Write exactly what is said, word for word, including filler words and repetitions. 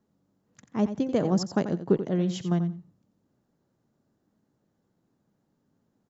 I think that was quite a good arrangement.